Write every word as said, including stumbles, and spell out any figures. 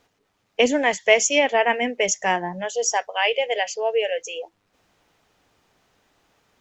És una espècie rarament pescada, no se sap gaire de la seua biologia.